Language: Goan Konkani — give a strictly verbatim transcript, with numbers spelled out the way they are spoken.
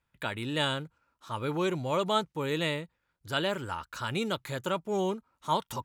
काडिल्ल्यान हांवें वयर मळबांत पळयलें जाल्यार लाखांनी नखेत्रां पळोवन हांव थक्क